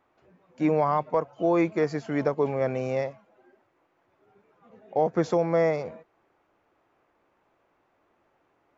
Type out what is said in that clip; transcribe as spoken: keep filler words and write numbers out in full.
कि वहाँ पर कोई कैसी सुविधा कोई मुहैया नहीं है। ऑफिसों में